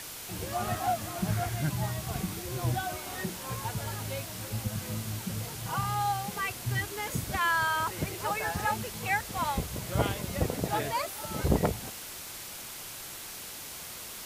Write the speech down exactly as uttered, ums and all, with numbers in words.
Oh my goodness, uh, enjoy yourself, be careful. Right. Goodness.